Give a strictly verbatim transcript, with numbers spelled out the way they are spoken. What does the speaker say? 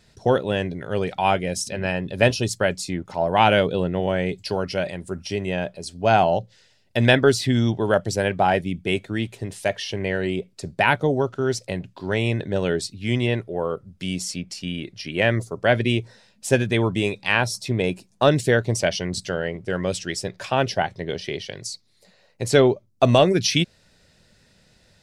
Portland in early August, and then eventually spread to Colorado, Illinois, Georgia, and Virginia as well. And members who were represented by the Bakery, Confectionery, Tobacco Workers, and Grain Millers Union, or B C T G M for brevity, said that they were being asked to make unfair concessions during their most recent contract negotiations. And so among the chief